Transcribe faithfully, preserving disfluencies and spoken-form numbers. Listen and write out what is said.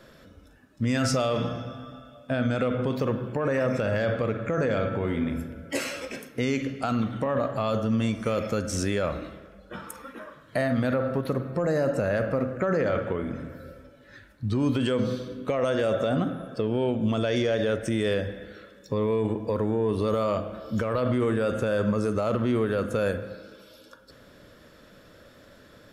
मियाँ साहब ए मेरा पुत्र पढ़या तो है पर कढ़या कोई नहीं। एक अनपढ़ आदमी का तज्जिया, ए मेरा पुत्र पढ़या तो है पर कढ़या कोई नहीं। दूध जब काढ़ा जाता है ना तो वो मलाई आ जाती है और वो और वो ज़रा गाढ़ा भी हो जाता है, मज़ेदार भी हो जाता है।